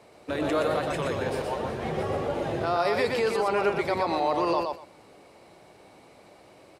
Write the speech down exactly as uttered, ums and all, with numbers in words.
I enjoy the fashion show like this. Uh, if your kids wanted to become a model of